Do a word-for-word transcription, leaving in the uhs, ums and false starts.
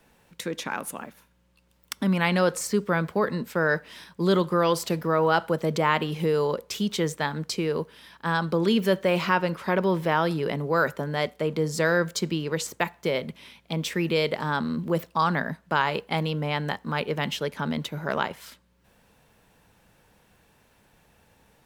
to a child's life. I mean, I know it's super important for little girls to grow up with a daddy who teaches them to um, believe that they have incredible value and worth and that they deserve to be respected and treated um, with honor by any man that might eventually come into her life.